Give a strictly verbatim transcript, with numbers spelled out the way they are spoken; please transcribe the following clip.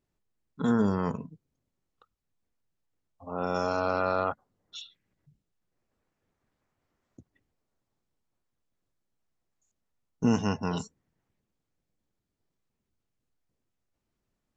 うん。へえ。うん、うん、うん。